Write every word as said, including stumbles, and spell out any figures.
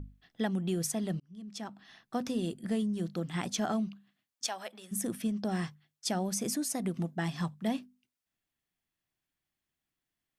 là một điều sai lầm nghiêm trọng, có thể gây nhiều tổn hại cho ông. Cháu hãy đến dự phiên tòa, cháu sẽ rút ra được một bài học đấy.